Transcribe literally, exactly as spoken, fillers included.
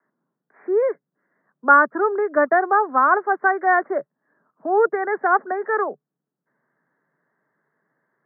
છી, બાથરૂમની ગટરમાં વાળ ફસાઈ ગયા છે. હું તેને સાફ નહીં કરું.